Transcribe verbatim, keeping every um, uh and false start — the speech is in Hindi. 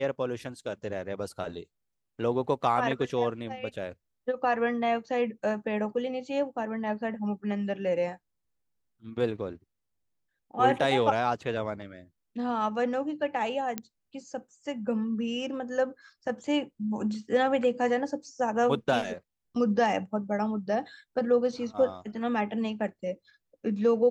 एयर पोल्यूशन करते रह रहे हैं बस, खाली लोगों को काम ही कुछ और नहीं बचा है। जो कार्बन डाइऑक्साइड पेड़ों को लेनी चाहिए, वो कार्बन डाइऑक्साइड हम अपने अंदर ले रहे हैं। बिल्कुल उल्टा ही हो रहा है आज के जमाने में। हाँ, वनों की कटाई आज की सबसे गंभीर, मतलब सबसे जितना भी देखा जाए ना, सबसे ज्यादा मुद्दा है मुद्दा है बहुत बड़ा मुद्दा है। पर लोग इस चीज को हाँ। इतना मैटर नहीं करते। लोगों